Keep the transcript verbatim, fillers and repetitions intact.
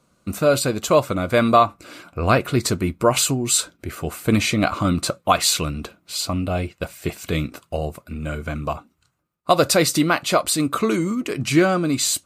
On Thursday the twelfth of November, likely to be Brussels before finishing at home to Iceland, Sunday the fifteenth of November. Other tasty matchups include Germany